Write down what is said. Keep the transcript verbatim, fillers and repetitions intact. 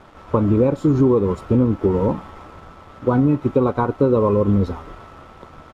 Quan diversos jugadors tenen color, guanya qui té la carta de valor més alt.